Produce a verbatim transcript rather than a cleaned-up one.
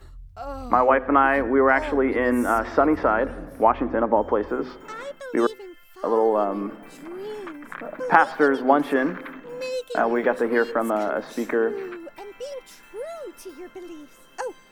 My wife and I, we were actually in uh, Sunnyside, Washington, of all places. We were a little um, pastor's luncheon. Uh, we got to hear from a, a speaker.